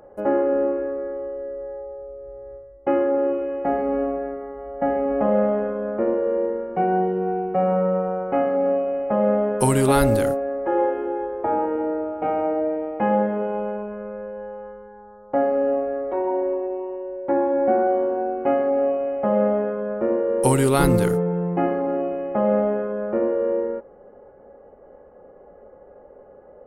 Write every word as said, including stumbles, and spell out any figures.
Oleolander. Oleolander.